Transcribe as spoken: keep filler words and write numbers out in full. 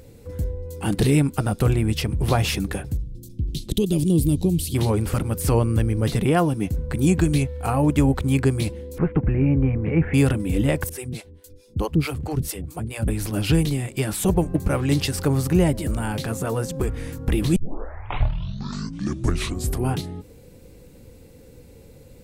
Андреем Анатольевичем Ващенко. Кто давно знаком с его информационными материалами, книгами, аудиокнигами, выступлениями, эфирами, лекциями, тот уже в курсе манеры изложения и особом управленческом взгляде на, казалось бы, привычные для большинства